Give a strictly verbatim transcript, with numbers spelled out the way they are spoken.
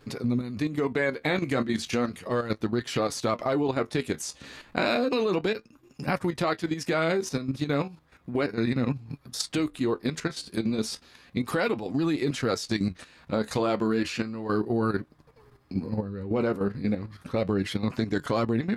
and the Mandingo Band and Gumby's Junk are at the rickshaw stop. I will have tickets uh, in a little bit after we talk to these guys and, you know, wet, you know, stoke your interest in this incredible, really interesting uh, collaboration or, or, or whatever, you know, collaboration. I don't think they're collaborating. Maybe